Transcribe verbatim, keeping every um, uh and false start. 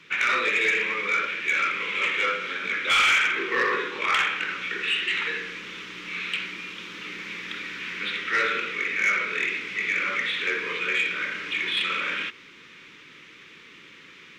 How do they get any more of that together? Like that, and they're dying. The world is quiet now, seriously. Mister President, we have the Economic Stabilization Act, which you signed.